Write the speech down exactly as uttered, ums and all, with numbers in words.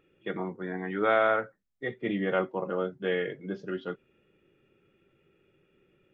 que nos podían ayudar, que escribiera el correo de, de servicio.